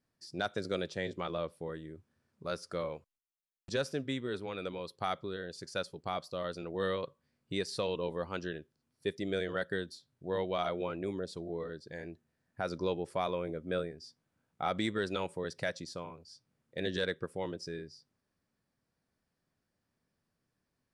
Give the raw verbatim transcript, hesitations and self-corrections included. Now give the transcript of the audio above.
Nothing's going to change my love for you. Let's go. Justin Bieber is one of the most popular and successful pop stars in the world. He has sold over one hundred fifty million records worldwide, won numerous awards, and has a global following of millions. Uh, Bieber is known for his catchy songs, energetic performances,